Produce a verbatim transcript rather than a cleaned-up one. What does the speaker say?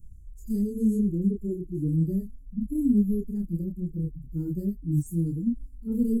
ஷைனியின் வேண்டுகோளுக்கு இணங்க விக்ரம் மல்ஹோத்ரா கதாபாத்திரத்திற்காக நிஷாவும் அவரை